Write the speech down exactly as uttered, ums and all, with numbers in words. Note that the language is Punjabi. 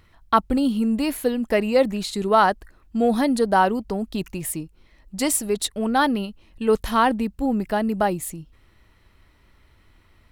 ਆਪਣੀ ਹਿੰਦੀ ਫ਼ਿਲਮ ਕੈਰੀਅਰ ਦੀ ਸ਼ੁਰੂਆਤ 'ਮੋਹਨਜੋਦਾਰੋ' ਤੋਂ ਕੀਤੀ ਸੀ, ਜਿਸ ਵਿੱਚ ਉਨ੍ਹਾਂ ਨੇ ਲੋਥਾਰ ਦੀ ਭੂਮਿਕਾ ਨਿਭਾਈ ਸੀ।